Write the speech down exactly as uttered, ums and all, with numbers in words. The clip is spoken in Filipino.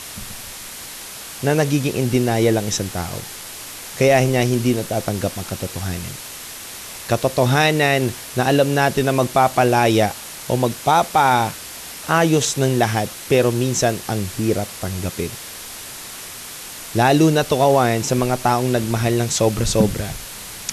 na nagiging in denial ang isang tao. Kaya niya hindi natatanggap ang katotohanan. Katotohanan na alam natin na magpapalaya o magpapaayos ng lahat, pero minsan ang hirap tanggapin. Lalo na to kawan sa mga taong nagmahal ng sobra-sobra.